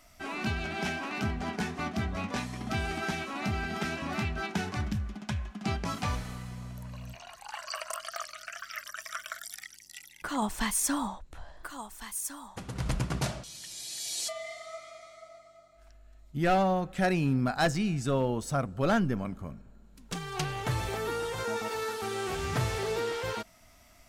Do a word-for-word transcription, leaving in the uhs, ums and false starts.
کافصاب کافصاب یا کریم عزیز و سربلندمان کن.